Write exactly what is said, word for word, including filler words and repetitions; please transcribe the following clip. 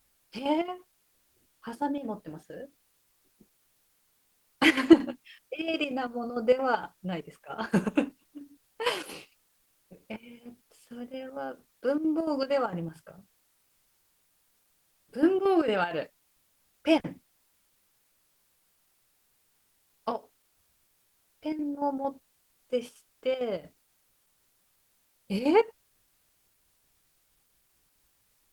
へえ、ハサミ持ってます？鋭利なものではないですか？えー、それは文房具ではありますか？文房具ではある。ペン。お、ペンを持ってして、えー